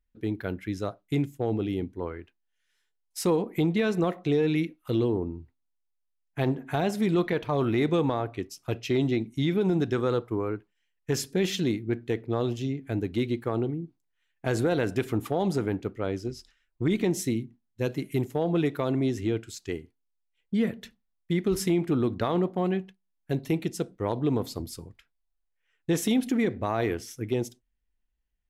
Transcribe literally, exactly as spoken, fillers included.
developing countries are informally employed. So India is not clearly alone. And as we look at how labor markets are changing even in the developed world, especially with technology and the gig economy, as well as different forms of enterprises, we can see that the informal economy is here to stay. Yet, people seem to look down upon it and think it's a problem of some sort. There seems to be a bias against